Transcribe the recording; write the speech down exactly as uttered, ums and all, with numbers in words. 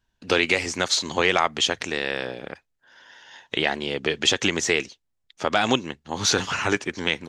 يقدر يجهز نفسه ان هو يلعب بشكل، يعني ب- بشكل مثالي. فبقى مدمن، هو وصل لمرحله ادمان.